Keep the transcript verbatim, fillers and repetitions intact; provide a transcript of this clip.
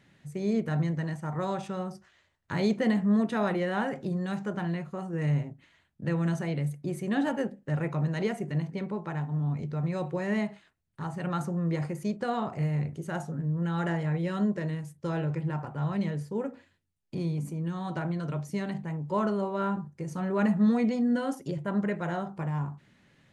Sí, también tenés arroyos. Ahí tenés mucha variedad y no está tan lejos de, de Buenos Aires. Y si no, ya te, te recomendaría, si tenés tiempo para, como, y tu amigo puede, hacer más un viajecito, eh, quizás en una hora de avión tenés todo lo que es la Patagonia, el sur. Y si no, también otra opción está en Córdoba, que son lugares muy lindos y están preparados para